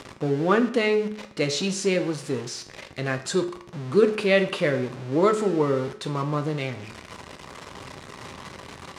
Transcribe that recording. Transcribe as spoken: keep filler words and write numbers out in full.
But one thing that she said was this, and I took good care to carry it, word for word, to my mother and Annie.